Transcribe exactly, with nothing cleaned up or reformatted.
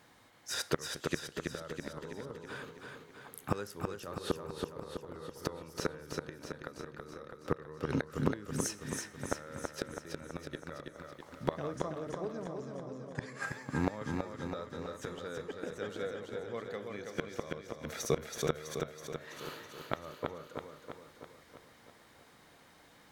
трошки дарний, але свого часу це це природний вбивць. Це Олександр, можна дати на це вже це вже горка вниз. Все, все, все, все.